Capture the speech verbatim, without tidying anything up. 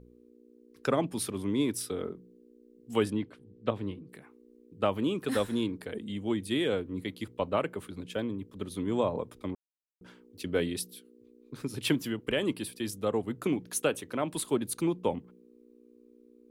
Крампус, разумеется, возник давненько. Давненько-давненько. И его идея никаких подарков изначально не подразумевала, потому что у тебя есть... Зачем тебе пряник, если у тебя есть здоровый кнут? Кстати, Крампус ходит с кнутом.